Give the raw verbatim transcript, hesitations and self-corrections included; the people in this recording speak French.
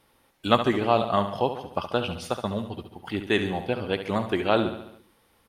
L'intégrale impropre partage un certain nombre de propriétés élémentaires avec l'intégrale